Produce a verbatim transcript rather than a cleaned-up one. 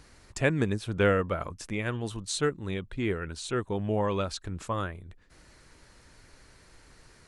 Ten minutes or thereabouts, the animals would certainly appear in a circle more or less confined.